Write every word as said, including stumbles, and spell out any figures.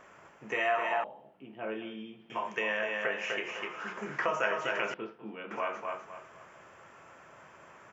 there or inherently not there friendship because I actually transfer school and why why why